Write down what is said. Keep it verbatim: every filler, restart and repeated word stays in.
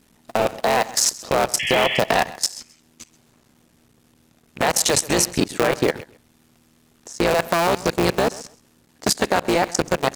of x plus delta x. That's just this piece right here. See how that follows looking at this? Just took out the x and put an x